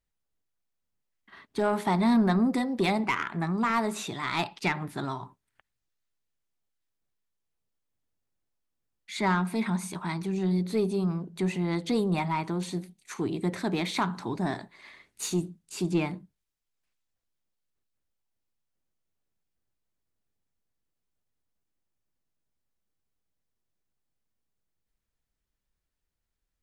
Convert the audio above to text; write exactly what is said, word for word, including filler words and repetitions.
就是反正能跟别人打，能拉得起来这样子喽。是啊，非常喜欢，就是最近就是这一年来都是处于一个特别上头的期期间。